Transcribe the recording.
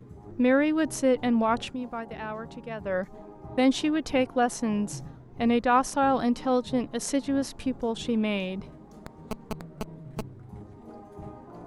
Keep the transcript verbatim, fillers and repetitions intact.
Mary would sit and watch me by the hour together. Then she would take lessons, and a docile, intelligent, assiduous pupil she made.